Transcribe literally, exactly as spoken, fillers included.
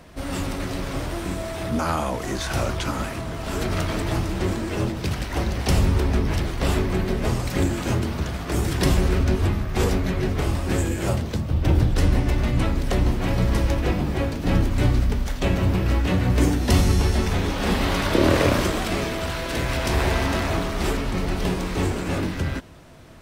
Now is her time.